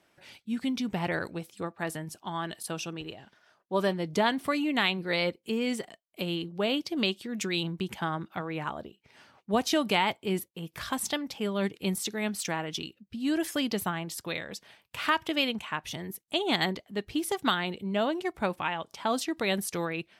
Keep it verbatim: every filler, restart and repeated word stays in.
you can do better with your presence on social media. Well, then the Done For You nine Grid is a way to make your dream become a reality. What you'll get is a custom-tailored Instagram strategy, beautifully designed squares, captivating captions, and the peace of mind knowing your profile tells your brand story